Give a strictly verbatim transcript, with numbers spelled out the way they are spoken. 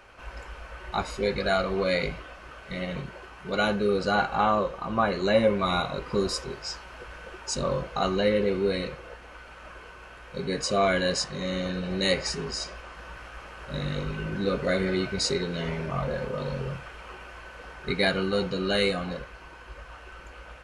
I figured out a way, and what I do is I I'll, I might layer my acoustics. So I layered it with a guitar that's in Nexus, and look right here, you can see the name, all that, whatever. It got a little delay on it,